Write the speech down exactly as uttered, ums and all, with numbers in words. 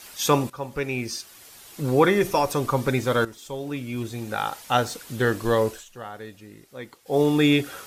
some companies. What are your thoughts on companies that are solely using that as their growth strategy? Like only